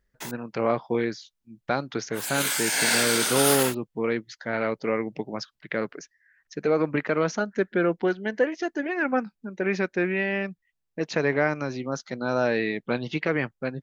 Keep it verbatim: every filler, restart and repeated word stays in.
tener un trabajo es un tanto estresante, tener dos o por ahí buscar a otro algo un poco más complicado, pues se te va a complicar bastante, pero pues mentalízate bien, hermano, mentalízate bien, échale ganas y más que nada eh, planifica bien, planifica